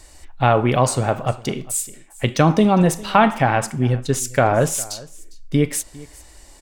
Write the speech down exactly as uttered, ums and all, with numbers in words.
Uh, we also have updates. I don't think on this podcast we have discussed the ex-